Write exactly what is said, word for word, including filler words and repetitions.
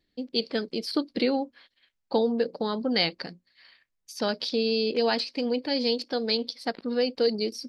e, e, ten- e supriu com, o be- com a boneca. Só que eu acho que tem muita gente também que se aproveitou disso